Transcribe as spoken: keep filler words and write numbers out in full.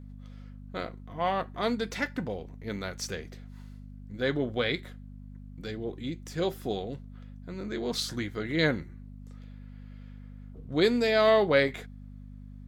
uh, are undetectable in that state. They will wake, they will eat till full, and then they will sleep again. When they are awake,